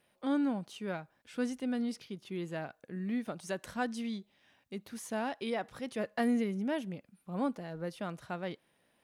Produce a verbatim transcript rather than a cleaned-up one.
Oh non, tu as choisi tes manuscrits, tu les as lus, enfin tu les as traduits et tout ça, et après tu as analysé les images, mais vraiment tu as abattu un travail